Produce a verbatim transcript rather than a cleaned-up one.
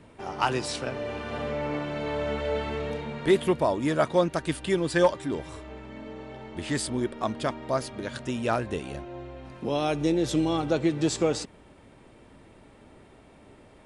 għal-isfel. Pietru Pawl jirrakkonta kif kienu se joqtluh biex jismu jibqa' mċappas bil-ħtija għal dejjem. Wa din isma' dak id-diskors